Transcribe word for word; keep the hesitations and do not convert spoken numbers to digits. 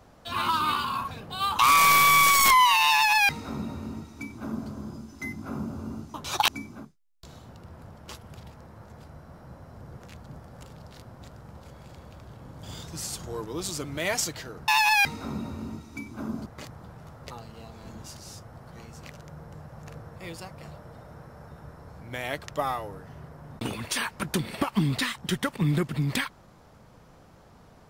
This is horrible. This was a massacre. Oh yeah, man, this is crazy. Hey, who's that guy? Mac Bauer.